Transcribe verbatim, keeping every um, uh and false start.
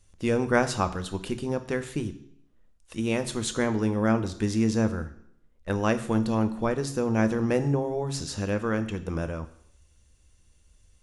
The young grasshoppers were kicking up their feet. The ants were scrambling around as busy as ever, and life went on quite as though neither men nor horses had ever entered the meadow.